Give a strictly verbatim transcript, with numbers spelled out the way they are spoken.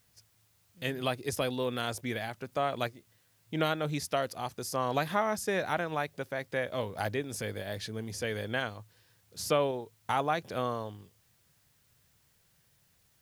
and like it's like Lil Nas be the afterthought. Like, you know, I know he starts off the song like how I said I didn't like the fact that oh I didn't say that actually. Let me say that now. So I liked um